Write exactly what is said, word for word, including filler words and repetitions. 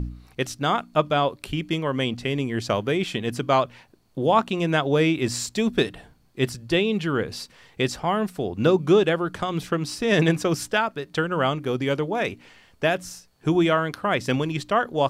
It's not about keeping or maintaining your salvation. It's about walking in that way is stupid. It's dangerous. It's harmful. No good ever comes from sin. And so stop it, turn around, go the other way. That's who we are in Christ. And when you start walking